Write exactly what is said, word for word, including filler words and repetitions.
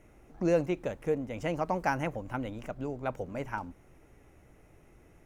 เรื่องที่เกิดขึ้นอย่างเช่นเขาต้องการให้ผมทำอย่างนี้กับลูกแล้วผมไม่ทำ